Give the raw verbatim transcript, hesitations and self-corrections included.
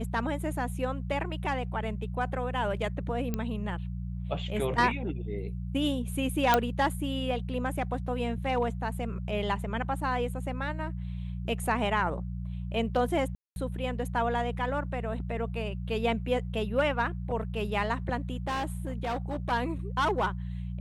Estamos en sensación térmica de cuarenta y cuatro grados, ya te puedes imaginar. ¡Ay, qué Está, horrible! Sí, sí, sí, ahorita sí el clima se ha puesto bien feo esta sem- eh, la semana pasada y esta semana, exagerado. Entonces estamos sufriendo esta ola de calor, pero espero que, que ya empie- que llueva, porque ya las plantitas ya ocupan agua.